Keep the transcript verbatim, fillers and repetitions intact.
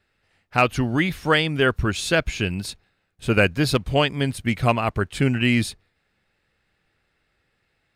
how to reframe their perceptions so that disappointments become opportunities